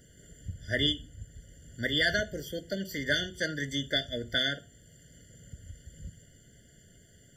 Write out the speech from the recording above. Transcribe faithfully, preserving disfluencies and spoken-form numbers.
हरि मर्यादा पुरुषोत्तम श्री रामचंद्र जी का अवतार